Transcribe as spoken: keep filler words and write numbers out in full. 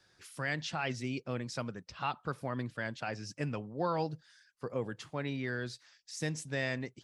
franchisee owning some of the top performing franchises in the world for over twenty years. Since then,